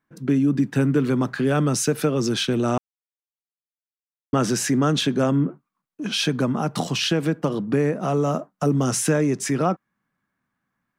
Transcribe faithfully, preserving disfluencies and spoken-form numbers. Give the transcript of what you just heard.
ביהודי טנדל ומקריאה מהספר הזה שלה, מה זה סימן שגם, שגם את חושבת הרבה על, על מעשה היצירה?